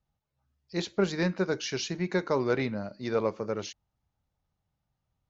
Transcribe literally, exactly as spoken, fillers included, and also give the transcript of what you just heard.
És presidenta d'Acció Cívica Calderina i de la Federació.